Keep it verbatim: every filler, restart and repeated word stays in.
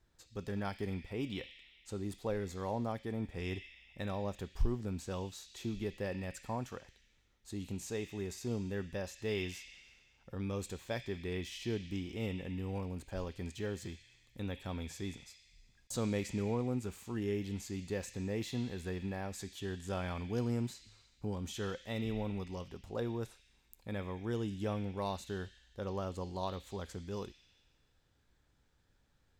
but they're not getting paid yet. So these players are all not getting paid and all have to prove themselves to get that Nets contract. So you can safely assume their best days or most effective days should be in a New Orleans Pelicans jersey in the coming seasons. Also makes New Orleans a free agency destination as they've now secured Zion Williams, who I'm sure anyone would love to play with, and have a really young roster that allows a lot of flexibility.